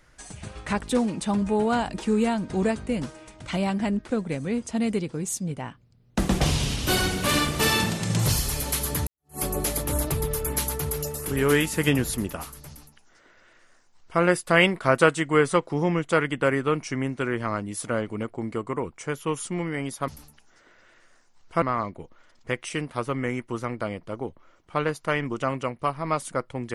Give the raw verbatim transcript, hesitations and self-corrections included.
각종 정보와 교양, 오락 등 다양한 프로그램을 전해드리고 있습니다. 브이오에이 세계뉴스입니다. 팔레스타인 가자 지구에서 구호물자를 기다리던 주민들을 향한 이스라엘군의 공격으로 최소 이십 명이 사망하고 백오십오 명이 부상당했다고 팔레스타인 무장정파 하마스가 통제